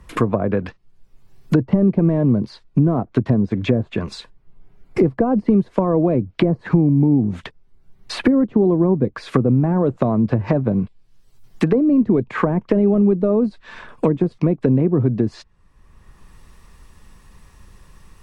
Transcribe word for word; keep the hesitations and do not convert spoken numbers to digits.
provided. The Ten Commandments, not the Ten Suggestions. If God seems far away, guess who moved? Spiritual aerobics for the marathon to heaven. Did they mean to attract anyone with those, or just make the neighborhood dis-